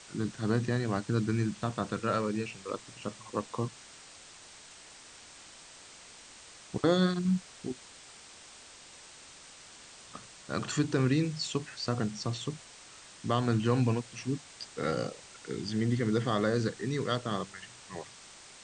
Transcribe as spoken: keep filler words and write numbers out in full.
الالتهابات يعني. وبعد كده اداني البتاع بتاعت الرقبة دي عشان رقبتي مش عارف أحركها. و... أنا كنت في التمرين الصبح، الساعة كانت تسعة الصبح، بعمل جامب نط شوت. آه، زميلي كان بيدافع عليا، زقني، وقعت على دماغي مرة واحدة.